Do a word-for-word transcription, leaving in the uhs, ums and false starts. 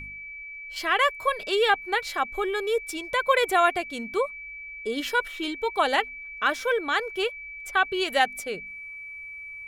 সারাক্ষণ এই আপনার সাফল্য নিয়ে চিন্তা করে যাওয়াটা কিন্তু এইসব শিল্পকলার আসল মানকে ছাপিয়ে যাচ্ছে।